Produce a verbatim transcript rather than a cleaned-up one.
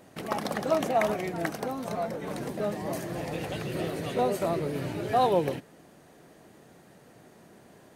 Dans sağlık. Dans sağlık. Dans sağlık. Sağ olun.